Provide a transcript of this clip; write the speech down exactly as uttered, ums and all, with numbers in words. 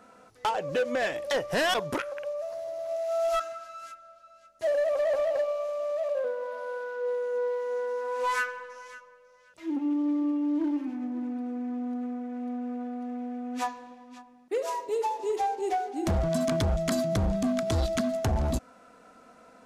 Ademe.